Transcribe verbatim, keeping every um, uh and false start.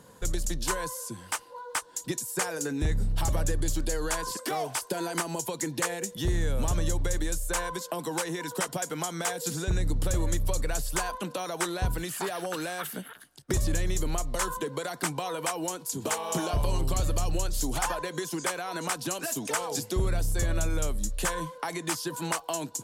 That bitch be dressing. Get the salad, a nigga. Hop out that bitch with that ratchet. Go. Stun like my motherfucking daddy. Yeah. Mama, your baby a savage. Uncle Ray hit his crack pipe in my mattress. Little nigga play with me, fuck it, I slapped him. Thought I was laughing, he see I won't laughing. Bitch, it ain't even my birthday, but I can ball if I want to. Ball. Pull up on cars if I want to. Hop out that bitch with that on in my jumpsuit. Just do what I say and I love you, okay? I get this shit from my uncle.